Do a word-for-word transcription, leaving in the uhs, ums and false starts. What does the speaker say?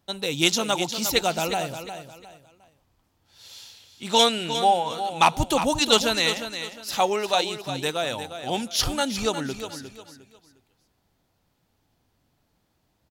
그런데 예전하고 기세가 달라요. 이건 뭐 맛부터 보기도 전에 사울과 이 군대가요 엄청난 위협을 느꼈어요.